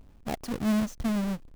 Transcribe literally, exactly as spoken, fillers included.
That's what we must tell her.